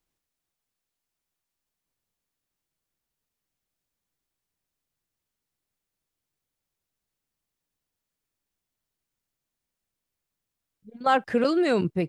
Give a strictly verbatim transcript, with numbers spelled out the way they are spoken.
Bunlar kırılmıyor mu peki?